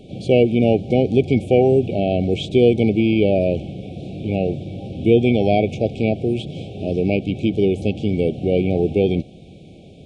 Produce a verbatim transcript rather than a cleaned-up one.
So, you know, don't, looking forward, um, we're still going to be, uh, you know, building a lot of truck campers. Uh, there might be people that are thinking that, well, you know, we're building